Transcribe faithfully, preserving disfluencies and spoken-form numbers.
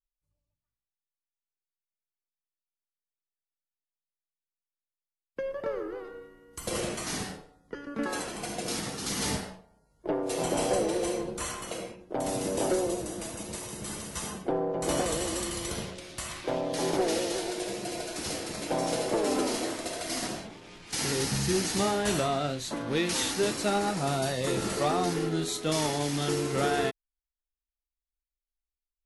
It is my last wish that I from the storm and rain